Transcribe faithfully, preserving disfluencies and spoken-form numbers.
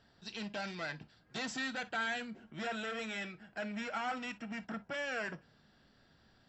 Internment. This is the time we are living in, and we all need to be prepared